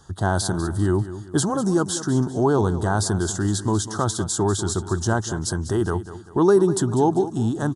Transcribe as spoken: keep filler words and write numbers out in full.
The Cass and Review is one of the upstream oil and gas industry's most trusted sources of projections and data relating to global E and